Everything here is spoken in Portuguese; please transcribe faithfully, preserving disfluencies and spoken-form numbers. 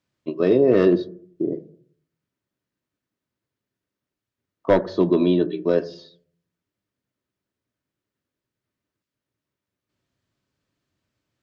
Inglês. Qual que é o seu domínio do inglês?